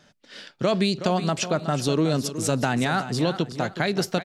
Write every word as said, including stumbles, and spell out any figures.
Robi to na przykład nadzorując zadania z lotu ptaka i dostarcza